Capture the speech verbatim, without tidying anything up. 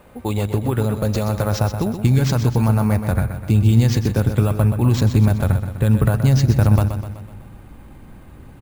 Punya tubuh dengan panjang antara satu hingga satu koma enam meter, tingginya sekitar delapan puluh sentimeter, dan beratnya sekitar empat